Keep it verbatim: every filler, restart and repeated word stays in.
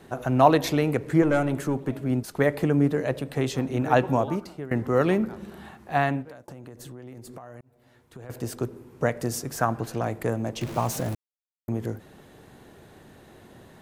a knowledge link, a peer learning group between Square Kilometer Education in Alt-Moabit here in Berlin. And I think it's really inspiring to have this good practice examples like uh, Magic Bus and Kilometer.